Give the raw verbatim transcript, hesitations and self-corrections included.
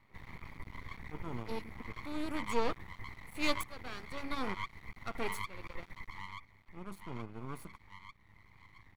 E, doyurucu, fiyatı da bence normal aperatiflere göre. Orası da olabilir. Orası